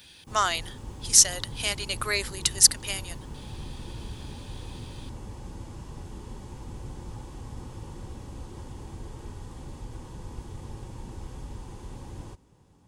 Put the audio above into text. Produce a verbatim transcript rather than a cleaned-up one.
Mine, he said, handing it gravely to his companion.